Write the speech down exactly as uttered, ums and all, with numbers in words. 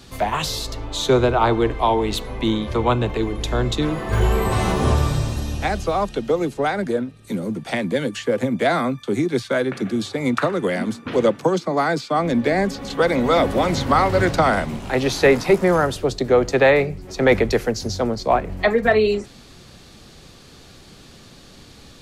fast so that I would always be the one that they would turn to. Hats off to Billy Flanagan. You know, the pandemic shut him down, so he decided to do singing telegrams with a personalized song and dance, spreading love one smile at a time. I just say, take me where I'm supposed to go today to make a difference in someone's life. Everybody's